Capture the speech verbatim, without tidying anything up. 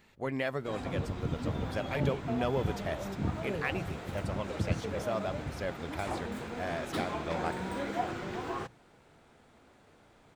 We're never going to get something that's one hundred percent. I don't know of a test in anything that's one hundred percent. We saw that with the cervical cancer uh, scandal going back.